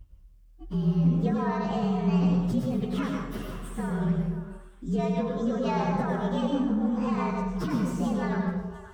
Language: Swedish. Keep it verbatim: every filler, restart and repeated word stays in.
Jag är en till bekant som jag gjorde dåligen. Hon är kanske